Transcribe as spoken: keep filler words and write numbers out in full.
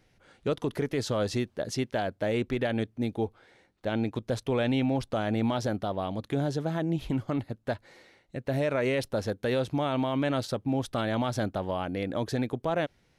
Jotkut kritisoi sitä, sitä että ei pidä nyt, niin kuin, tämän, niin kuin tässä tulee niin mustaa ja niin masentavaa, mutta kyllähän se vähän niin on, että, että herra jestas, että jos maailma on menossa mustaan ja masentavaan, niin onko se niin kuin parempi